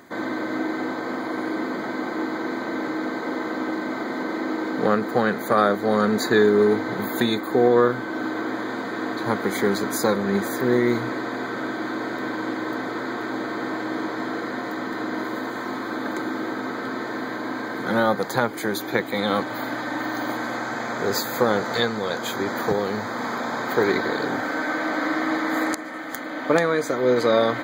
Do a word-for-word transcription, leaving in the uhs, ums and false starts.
one point five one two V core. Temperature's at seventy-three. And now the temperature's picking up. This front inlet should be pulling pretty good. But anyways, that was uh